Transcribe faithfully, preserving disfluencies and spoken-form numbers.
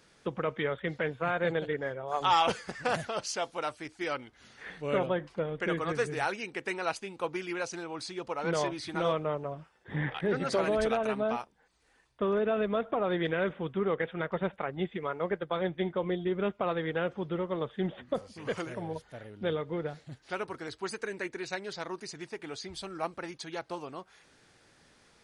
tu propio, sin pensar en el dinero. Vamos. Ah, o sea, por afición. Bueno, correcto. ¿Pero sí, conoces sí, de sí. alguien que tenga las cinco mil libras en el bolsillo por haberse no, visionado? No, no, no. Ah, no nos habrán hecho la trampa. Además, todo era además para adivinar el futuro, que es una cosa extrañísima, ¿no? Que te paguen cinco mil libras para adivinar el futuro con los Simpsons. Sí, es como es de locura. Claro, porque después de treinta y tres años a Ruti se dice que los Simpsons lo han predicho ya todo, ¿no?